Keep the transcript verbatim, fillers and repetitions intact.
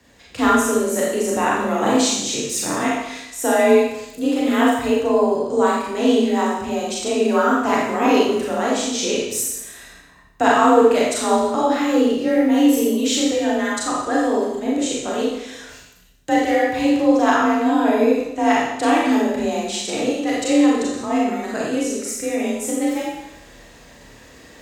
Counselling is, is about the relationships, right? So you can have people like me who have a PhD who aren't that great with relationships, but I would get told, oh, hey, you're amazing, you should be on our top level in the membership body. But there are people that I know that don't have a PhD, that do have a diploma and have got years of experience, and they've